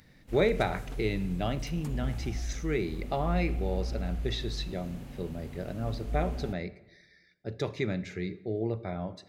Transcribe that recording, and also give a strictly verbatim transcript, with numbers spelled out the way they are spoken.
Way back in nineteen ninety-three, I was an ambitious young filmmaker, and I was about to make a documentary all about